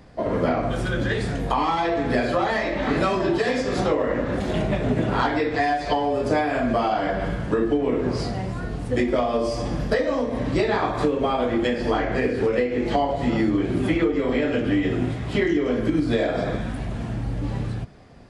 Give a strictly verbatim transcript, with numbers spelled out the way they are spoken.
About. Is it a Jason? I, that's right. You know the Jason story. I get asked all the time by reporters because they don't get out to a lot of events like this where they can talk to you and feel your energy and hear your enthusiasm.